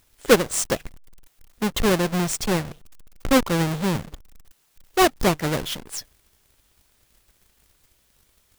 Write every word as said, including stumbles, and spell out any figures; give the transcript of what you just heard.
"Fiddlestick!" retorted Miss Terry, poker in hand. "What decorations?"